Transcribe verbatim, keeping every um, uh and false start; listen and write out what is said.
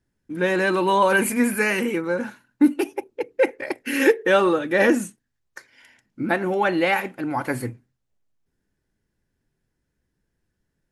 لا اله الا الله، انا نسيت ازاي يبقى. يلا جاهز. من هو اللاعب المعتزل؟